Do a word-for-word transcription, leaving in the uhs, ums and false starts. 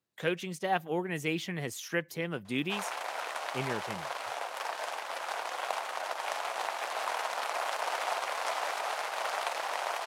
coaching staff, organization has stripped him of duties, in your opinion?